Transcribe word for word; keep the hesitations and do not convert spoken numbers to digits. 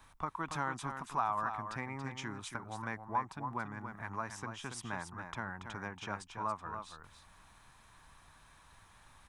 Puck returns with the flower containing the juice that will make wanton women and licentious men return to their just lovers.